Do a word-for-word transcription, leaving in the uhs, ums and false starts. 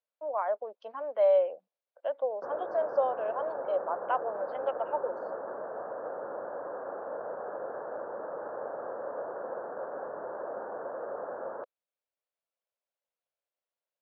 거 알고 있긴 한데 그래도 산소 센서를 하는 게 맞다고는 생각을 하고 있어.